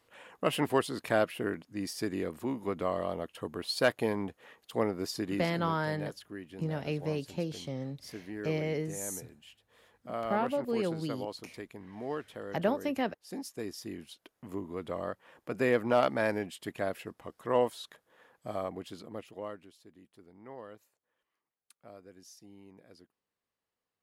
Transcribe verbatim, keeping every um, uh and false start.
Russian forces captured the city of Vuhledar on October second. It's one of the cities been in on, the Donetsk region, you know, a vacation severely is damaged. Uh, probably Russian forces a week. Have also taken more territory I don't think I've... since they seized Vuhledar, but they have not managed to capture Pokrovsk, uh, which is a much larger city to the north uh, that is seen as a